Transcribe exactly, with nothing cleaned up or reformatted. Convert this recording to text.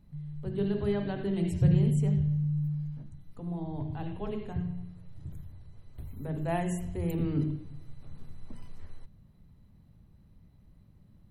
Pues yo les voy a hablar de mi experiencia como alcohólica, ¿verdad? Este,